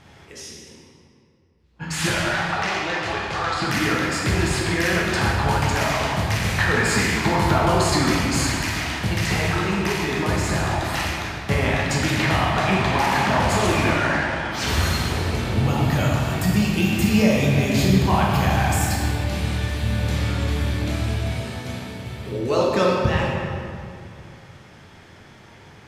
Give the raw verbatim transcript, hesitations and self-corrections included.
Sir, I can live with perseverance in the spirit of Taekwondo. Courtesy for fellow students. Integrity within myself. And to become a black belt leader. Welcome to the A T A Nation Podcast. Welcome back.